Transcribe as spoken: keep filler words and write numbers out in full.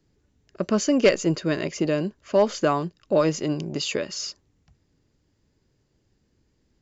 A person gets into an accident, falls down, or is in distress.